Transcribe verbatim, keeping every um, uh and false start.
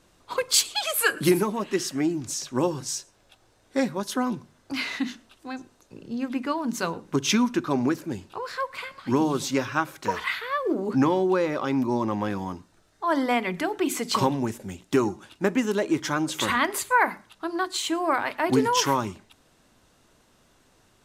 Oh, Jesus! You know what this means, Rose. Hey, what's wrong? Well, you'll be going, so... But you've to come with me. Oh, how can I? Rose, you have to. But how? No way I'm going on my own. Oh, Leonard, don't be such a... Come with me, do. Maybe they'll let you transfer. Transfer? I'm not sure. I, I don't we'll know... We'll try.